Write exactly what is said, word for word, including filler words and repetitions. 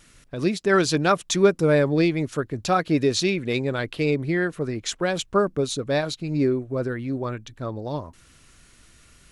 At least there is enough to it that I am leaving for Kentucky this evening, and I came here for the express purpose of asking you whether you wanted to come along.